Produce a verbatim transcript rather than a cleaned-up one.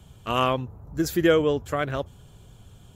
Um, this video will try and help